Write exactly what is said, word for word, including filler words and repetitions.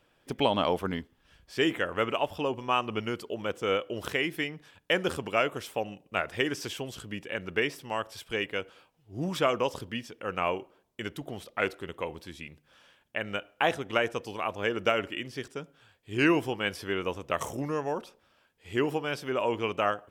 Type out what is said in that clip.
de plannen over nu? Zeker. We hebben de afgelopen maanden benut om met de omgeving en de gebruikers van nou, het hele stationsgebied en de Beestenmarkt te spreken. Hoe zou dat gebied er nou in de toekomst uit kunnen komen te zien? En uh, eigenlijk leidt dat tot een aantal hele duidelijke inzichten. Heel veel mensen willen dat het daar groener wordt. Heel veel mensen willen ook dat het daar